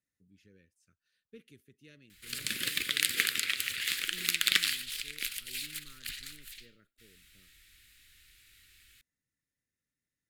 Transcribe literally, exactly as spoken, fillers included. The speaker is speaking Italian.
o viceversa, perché effettivamente non è unicamente all'immagine che racconta.